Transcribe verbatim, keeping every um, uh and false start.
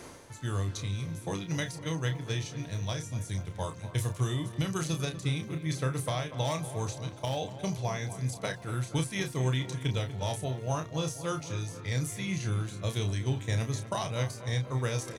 Bureau team for the New Mexico Regulation and Licensing Department. If approved, members of that team would be certified law enforcement called compliance inspectors with the authority to conduct lawful warrantless searches and seizures of illegal cannabis products and arrest